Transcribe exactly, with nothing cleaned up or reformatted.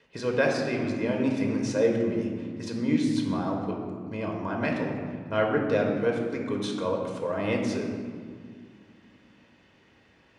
His audacity was the only thing that saved me. His amused smile put me on my mettle, and I ripped out a perfectly good scallop before I answered.